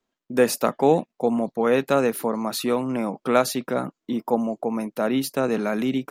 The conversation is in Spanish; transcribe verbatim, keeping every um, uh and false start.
Destacó como poeta de formación neoclásica y como comentarista de la lírica